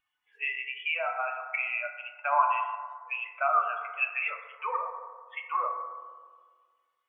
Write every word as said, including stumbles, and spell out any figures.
se dirigía a los que administraban el, el Estado en la gestión anterior, sin duda, sin duda.